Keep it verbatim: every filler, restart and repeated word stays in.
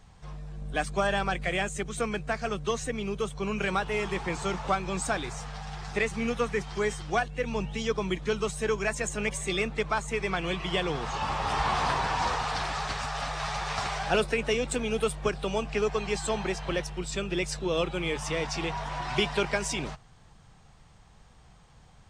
La escuadra de Marcarián se puso en ventaja a los doce minutos con un remate del defensor Juan González. Tres minutos después, Walter Montillo convirtió el dos cero gracias a un excelente pase de Manuel Villalobos. A los treinta y ocho minutos, Puerto Montt quedó con diez hombres por la expulsión del exjugador de Universidad de Chile, Víctor Cancino.